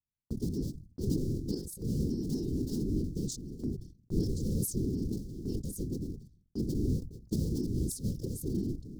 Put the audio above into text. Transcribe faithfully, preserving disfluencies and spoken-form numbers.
ಸ್ವೀಕರಿಸಲಾಯಿತು.